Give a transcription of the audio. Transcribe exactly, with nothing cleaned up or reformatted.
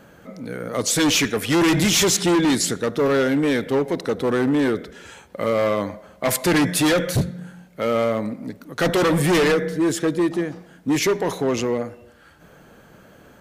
оценщиков, юридические лица, которые имеют опыт, которые имеют э, авторитет, э, которым верят, если хотите, ничего похожего.